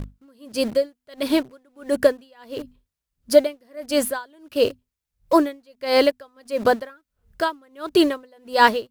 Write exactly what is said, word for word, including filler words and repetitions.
मुंहिंजी दिलि तॾहिं बुॾ-बुॾ कंदी आहे, जॾहिं घर जे ज़ालुनि खे उन्हनि जे कयल कम जे बदिरां का मञोती न मिलंदी आहे।